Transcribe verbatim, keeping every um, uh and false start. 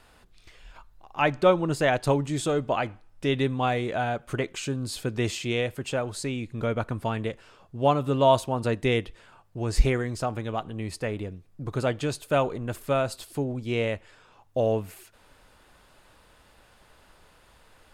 I don't want to say I told you so, but I did in my uh, predictions for this year for Chelsea. You can go back and find it. One of the last ones I did was hearing something about the new stadium, because I just felt in the first full year of